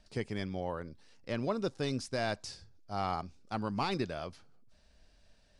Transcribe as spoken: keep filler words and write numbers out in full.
kicking in more. And, and one of the things that um, I'm reminded of